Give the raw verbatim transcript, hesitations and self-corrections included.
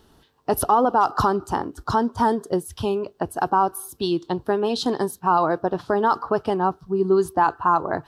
It's all about content. Content is king. It's about speed. Information is power. But if we're not quick enough, we lose that power.